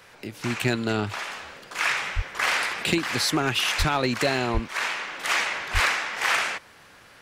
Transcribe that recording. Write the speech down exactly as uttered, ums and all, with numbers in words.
if he can uh, keep the smash tally down.